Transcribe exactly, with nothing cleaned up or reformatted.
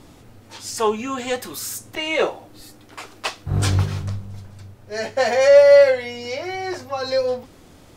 So you're here to steal? There he is, my little...